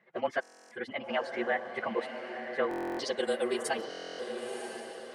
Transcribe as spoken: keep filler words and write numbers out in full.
And once that's, there isn't anything else to uh, to compost. So just a bit of a, a real time.